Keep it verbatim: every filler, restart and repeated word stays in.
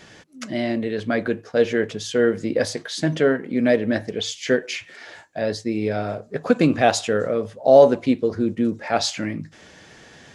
And it is my good pleasure to serve the Essex Center United Methodist Church as the uh, equipping pastor of all the people who do pastoring.